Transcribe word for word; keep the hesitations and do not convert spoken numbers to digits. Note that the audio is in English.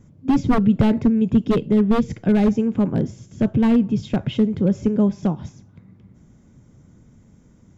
This will be done to mitigate the risk arising from a supply disruption to a single source.